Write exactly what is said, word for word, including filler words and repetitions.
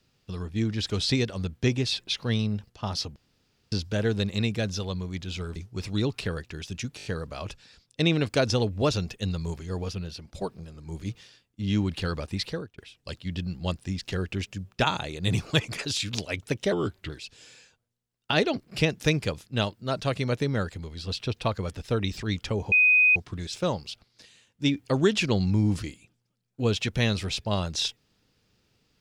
For the review, just go see it on the biggest screen possible. This is better than any Godzilla movie deserves, with real characters that you care about. And even if Godzilla wasn't in the movie or wasn't as important in the movie, you would care about these characters. Like you didn't want these characters to die in any way because you like the characters. I don't can't think of, now, not talking about the American movies, let's just talk about the thirty-three Toho-produced films. The original movie was Japan's response